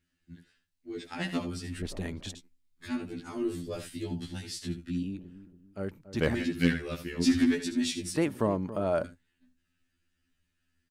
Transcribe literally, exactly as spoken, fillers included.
which I thought was interesting. Just kind of an out of left field place to be, or to very, commit, very left field. to commit to Michigan State from. Uh,